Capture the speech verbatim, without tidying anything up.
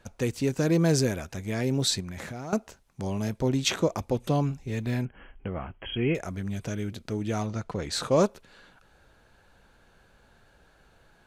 A teď je tady mezera, tak já ji musím nechat, volné políčko a potom jeden, dva, tři, aby mě tady to udělalo takový schod.